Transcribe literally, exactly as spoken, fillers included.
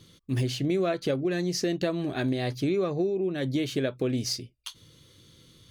Mheshimiwa Kyagulanyi Ssentamu ameachiliwa huru na jeshi la polisi.